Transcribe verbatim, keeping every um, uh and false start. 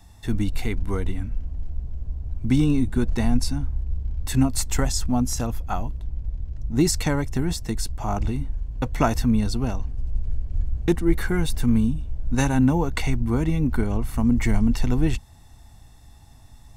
to be Cape Verdean. Being a good dancer, to not stress oneself out. These characteristics partly apply to me as well. It recurs to me that I know a Cape Verdean girl from a German television.